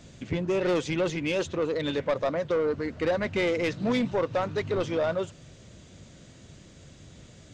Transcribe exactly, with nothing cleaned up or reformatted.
El fin de reducir los siniestros en el departamento. Créanme que es muy importante que los ciudadanos